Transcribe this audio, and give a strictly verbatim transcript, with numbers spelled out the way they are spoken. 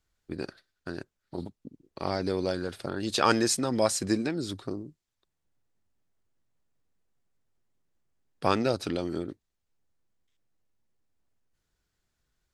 Bir de hani o aile olayları falan. Hiç annesinden bahsedildi mi Zuko'nun? Ben de hatırlamıyorum.